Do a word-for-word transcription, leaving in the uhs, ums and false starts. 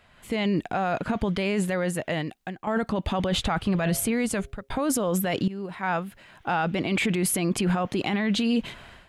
Within uh, a couple of days, there was an, an article published talking about a series of proposals that you have uh, been introducing to help the energy